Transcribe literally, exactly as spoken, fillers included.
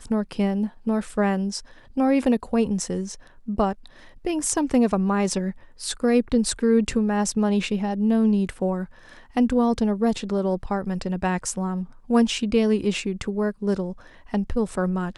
nor kin, nor friends, nor even acquaintances, but, being something of a miser, scraped and screwed to amass money she had no need for, and dwelt in a wretched little apartment in a back slum, whence she daily issued to work little and pilfer much.